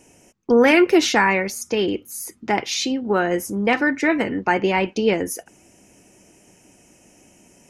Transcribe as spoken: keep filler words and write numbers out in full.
Lancashire states that she was never driven by the ideas.